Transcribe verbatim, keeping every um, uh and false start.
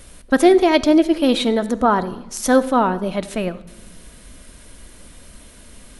But in the identification of the body, so far they had failed.